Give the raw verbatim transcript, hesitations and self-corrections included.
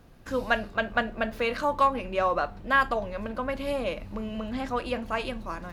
คือมันมันมันมันเฟซเข้ากล้องอย่างเดียวแบบหน้าตรงเงี้ยมันก็ไม่เท่มึงมึงให้เขาเอียงซ้ายเอียงขวาหน่อย